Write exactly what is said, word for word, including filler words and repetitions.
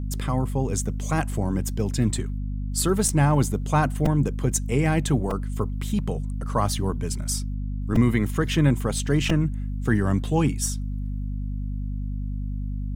as powerful as the platform it's built into. ServiceNow is the platform that puts A I to work for people across your business, removing friction and frustration for your employees.